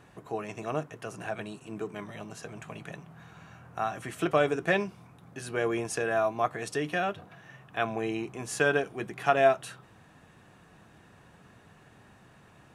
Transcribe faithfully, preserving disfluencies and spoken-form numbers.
record anything on it. It doesn't have any inbuilt memory on the seven twenty pen. Uh, if we flip over the pen, this is where we insert our micro S D card, and we insert it with the cutout